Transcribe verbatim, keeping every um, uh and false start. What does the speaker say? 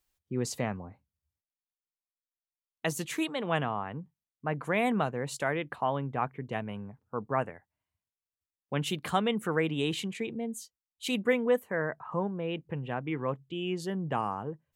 He was family. As the treatment went on, my grandmother started calling Doctor Deming her brother. When she'd come in for radiation treatments, she'd bring with her homemade Punjabi rotis and dal